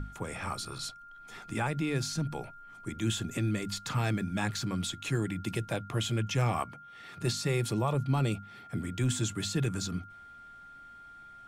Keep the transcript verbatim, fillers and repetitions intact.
halfway houses. The idea is simple. Reduce an inmate's time in maximum security to get that person a job. This saves a lot of money and reduces recidivism